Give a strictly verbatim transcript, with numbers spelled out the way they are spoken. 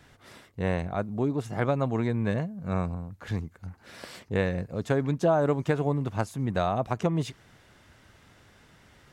예, 아, 모의고사 잘 봤나 모르겠네. 어, 그러니까. 예, 어, 저희 문자 여러분 계속 오늘도 받습니다. 박현민 씨.